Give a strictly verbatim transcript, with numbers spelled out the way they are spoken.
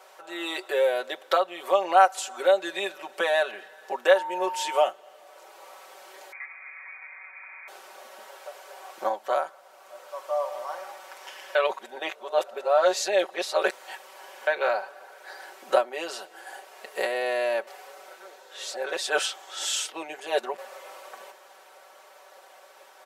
De, é, deputado Ivan Natsio, grande líder do P L, por dez minutos, Ivan. Não está? Não está online? É o que me dá, eu sei, porque essa lei pega da mesa, é, se ele se